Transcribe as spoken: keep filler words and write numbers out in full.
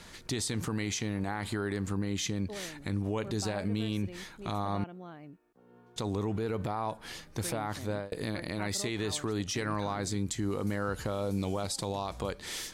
disinformation and accurate information, and what does that mean? Um, a little bit about the fact that, and, and I say this really generalizing to America and the West a lot, but